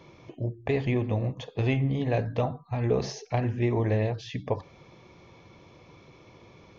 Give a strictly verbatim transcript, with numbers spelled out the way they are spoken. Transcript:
ou périodonte réunit la dent à l'os alvéolaire supportant